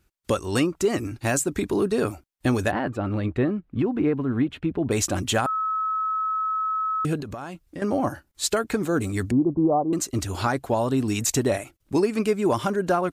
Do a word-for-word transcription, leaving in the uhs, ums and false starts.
But LinkedIn has the people who do. And with ads on LinkedIn, you'll be able to reach people based on job to buy and more. Start converting your B two B audience into high-quality leads today. We'll even give you a one hundred dollars